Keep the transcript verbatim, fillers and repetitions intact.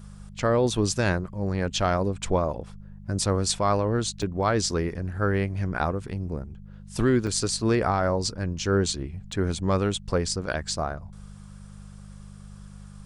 Charles was then only a child of twelve, and so his followers did wisely in hurrying him out of England, through the Scilly Isles and Jersey, to his mother's place of exile.